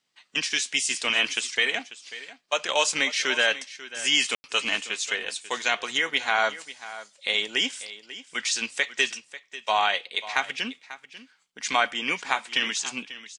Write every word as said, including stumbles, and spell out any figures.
introduced species don't enter Australia, but they also make sure that disease don't, doesn't enter Australia. So for example, here we have a leaf which is infected by a pathogen, which might be a new pathogen which isn't